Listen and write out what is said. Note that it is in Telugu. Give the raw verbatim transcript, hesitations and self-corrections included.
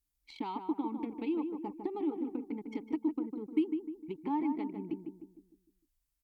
షాపు కౌంటర్పై ఒక కస్టమర్ వదిలిపెట్టిన చెత్త కుప్పను చూసి వికారం కలిగింది.